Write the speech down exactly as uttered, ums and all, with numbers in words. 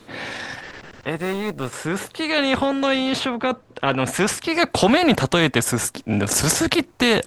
え、で言うと、ススキが日本の印象が、あの、ススキが米に例えてススキ、ススキって